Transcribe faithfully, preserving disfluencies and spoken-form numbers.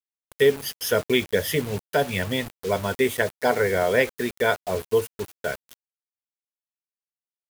temps s'aplica simultàniament la mateixa càrrega elèctrica als dos costats.